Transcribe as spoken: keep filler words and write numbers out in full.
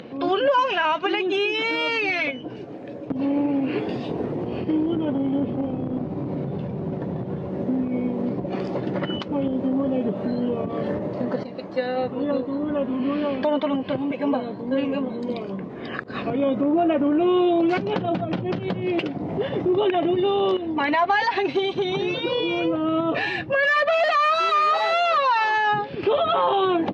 Tolonglah, apa lagi? Kejap-kejap. Tolong, tolong, tolong ambil gambar. Ambil gambar. Ayah, turunlah dulu. Janganlah buat sini. Turunlah dulu. Mana Abang ni? Mana Abang? Turun.